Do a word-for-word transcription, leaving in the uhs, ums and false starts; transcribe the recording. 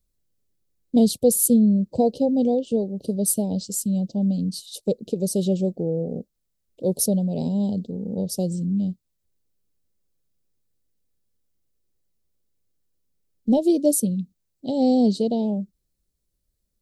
Mas, tipo assim, qual que é o melhor jogo que você acha, assim, atualmente? Tipo, que você já jogou, ou com seu namorado, ou sozinha? Na vida, assim. É, geral.